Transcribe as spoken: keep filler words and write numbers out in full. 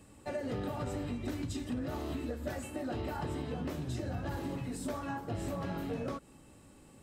Le cose che dici, i tuoi occhi, le feste, la casa, gli amici, la radio che suona da sola però